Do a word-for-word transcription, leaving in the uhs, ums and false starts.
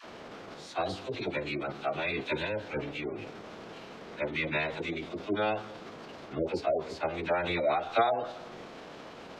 සංස්කෘතික බැඳීමක් තමයි එතන ප්‍රමිතිය වුණේ. දැන් මේ මෑතකදී නිකුත් වුණා ලෝක සෞඛ්‍ය සංවිධානයේ වාර්තාව